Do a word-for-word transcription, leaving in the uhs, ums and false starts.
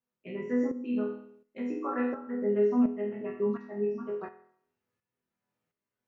En ese sentido, es incorrecto pretender someter mediante un mecanismo de